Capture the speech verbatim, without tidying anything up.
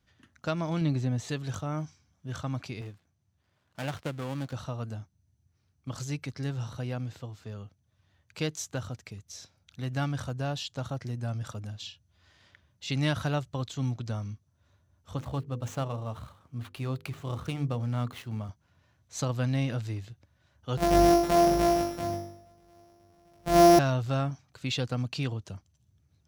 כמה עונג זה מסב לך וכמה כאב. הלכת בעומק החרדה. מחזיק את לב החיה מפרפר. קץ תחת קץ. לידה מחדש תחת לידה מחדש. שיני החלב פרצו מוקדם. חותכות בבשר הרך. מבקיעות כפרחים בעונה הגשומה. סרבני אביב. רצו... האהבה כפי שאתה מכיר אותה.